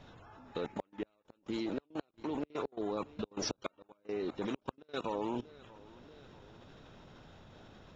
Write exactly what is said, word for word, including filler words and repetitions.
เปิดบอลยาวทันทีน้ำหนักลูกนี้โอ้ครับโดนสกัดเอาไว้จะเป็นลูกคอร์เนอร์ของ